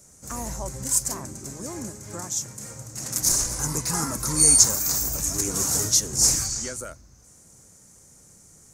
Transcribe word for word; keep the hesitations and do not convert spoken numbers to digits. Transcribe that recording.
I hope this time you will not brush it. And become a creator of real adventures. Yes, sir.